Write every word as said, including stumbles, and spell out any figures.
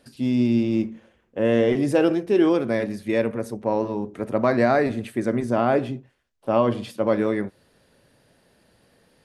que é, eles eram do interior, né? Eles vieram para São Paulo para trabalhar e a gente fez amizade, tal. A gente trabalhou em